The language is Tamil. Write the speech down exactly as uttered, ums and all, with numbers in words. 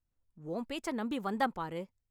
உன் பேச்ச நம்பி வந்தேன் பாரு.